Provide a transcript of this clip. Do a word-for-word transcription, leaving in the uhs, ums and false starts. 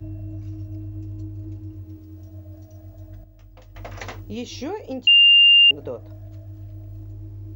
Еще интересный анекдот.